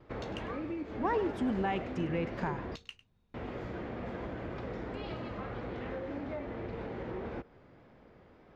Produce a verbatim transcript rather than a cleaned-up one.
Why you two like the red car?